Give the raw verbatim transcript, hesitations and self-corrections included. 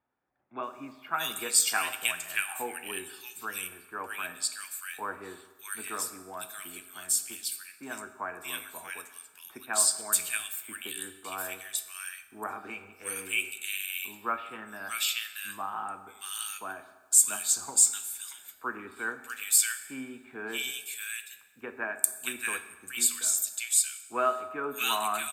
Well, he's trying to get to California and hopefully bringing his girlfriend or his the girl he wants to be his friend, she's the unrequited love ball, to California, he figures, by robbing a Russian uh, mob slash snuff film producer. He could get that resources to do so. Well, it goes wrong.